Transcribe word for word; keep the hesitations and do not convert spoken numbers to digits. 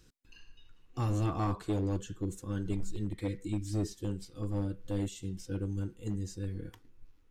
Other archaeological findings indicate the existence of a Dacian settlement in this area.